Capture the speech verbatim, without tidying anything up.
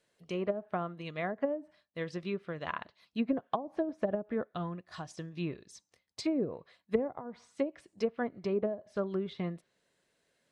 data from the Americas, there's a view for that. You can also set up your own custom views. Two, there are six different data solutions